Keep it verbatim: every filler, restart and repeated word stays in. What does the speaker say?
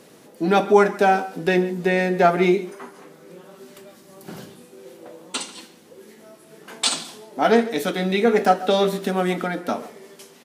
una puerta de, de, de abrir, ¿vale? Eso te indica que está todo el sistema bien conectado.